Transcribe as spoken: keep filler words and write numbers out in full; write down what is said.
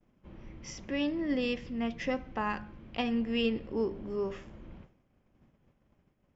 Springleaf Nature Park and Greenwood Grove